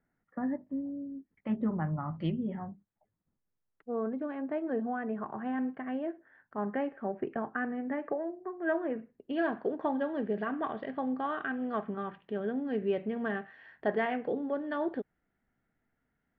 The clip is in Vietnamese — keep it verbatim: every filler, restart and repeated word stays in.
Có thích cây chua mặn ngọt kiểu gì không? Ừ, nói chung em thấy người Hoa thì họ hay ăn cay á, còn cái khẩu vị họ ăn em thấy cũng cũng giống người, ý là cũng không giống người Việt lắm, họ sẽ không có ăn ngọt ngọt kiểu giống người Việt, nhưng mà thật ra em cũng muốn nấu thử.